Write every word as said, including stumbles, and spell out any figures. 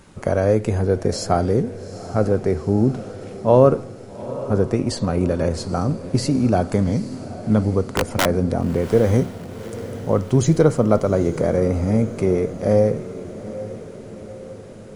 कह रहा है कि हज़रत साले, हज़रत हूद और हज़रत इस्माईल अलैहिस्सलाम इसी इलाके में नबूवत का फ़राइज़ अंजाम देते रहे। और दूसरी तरफ अल्लाह ताला ये कह रहे हैं कि ए